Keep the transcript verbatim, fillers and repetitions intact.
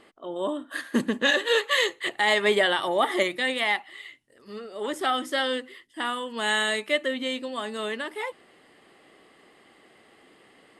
Ủa? Ê, bây giờ là ủa thiệt có ra. Ủa sao sao sao mà cái tư duy của mọi người nó khác